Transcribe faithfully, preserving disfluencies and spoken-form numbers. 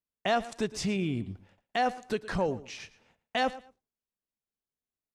F the team. F the coach. F